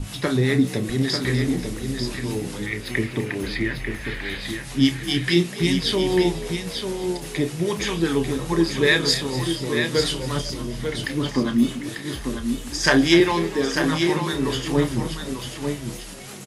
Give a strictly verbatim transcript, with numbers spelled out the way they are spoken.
gusta leer y también escribo, también escribo, he escrito poesía, poesía. Y, y pi, pienso, y pienso que muchos de los mejores versos, los versos más escritos para mí, para mí, salieron de alguna forma en los sueños, en los sueños.